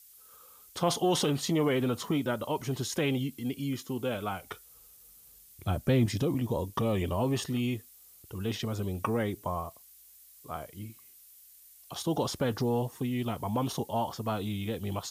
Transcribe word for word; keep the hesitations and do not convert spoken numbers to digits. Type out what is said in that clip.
Tusk also insinuated in a tweet that the option to stay in the, in the E U is still there. Like, like, babes, you don't really got a girl, you know. Obviously, the relationship hasn't been great, but like, you, I still got a spare drawer for you. Like, my mum still asks about you. You get me? My